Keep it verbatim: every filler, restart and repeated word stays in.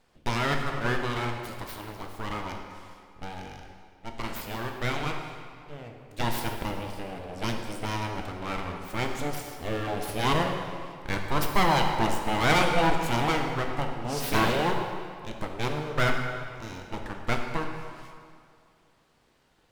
poder resolverla, situaciones de fuera de, de, de presión, verla. Yo siempre dije, los Yankees deben de tomar en Francis, lo hicieron. Entonces, para pues, poder hacerla en cuenta muy serio y también ver